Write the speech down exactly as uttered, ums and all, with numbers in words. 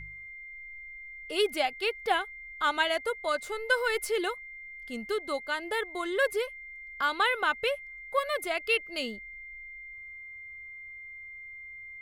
এই জ্যাকেটটা আমার এত পছন্দ হয়েছিল কিন্তু দোকানদার বলল যে আমার মাপে কোনও জ্যাকেট নেই।